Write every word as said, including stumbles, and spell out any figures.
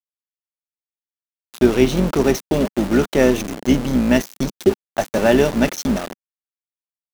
Ce régime correspond au blocage du débit massif à sa valeur maximale.